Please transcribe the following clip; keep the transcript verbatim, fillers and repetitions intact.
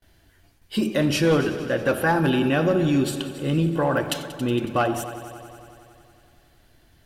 He ensured that the family never used any product made by